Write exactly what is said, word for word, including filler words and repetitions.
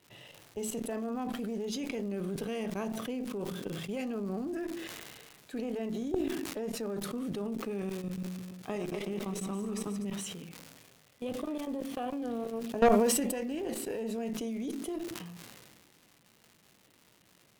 Et c'est un moment privilégié qu'elle ne voudrait rater pour rien au monde. Tous les lundis, elles se retrouvent donc euh, à écrire ensemble au Centre Mercier. Il y a combien de femmes euh... Alors cette année, elles, elles ont été huit.